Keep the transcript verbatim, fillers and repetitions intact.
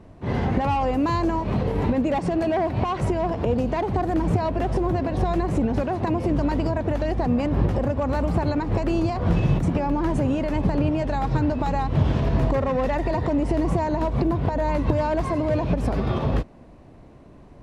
Lavado de manos, ventilación de los espacios, evitar estar demasiado próximos de personas. Si nosotros estamos sintomáticos respiratorios, también recordar usar la mascarilla. Así que vamos a seguir en esta línea trabajando para corroborar que las condiciones sean las óptimas para el cuidado de la salud de las personas.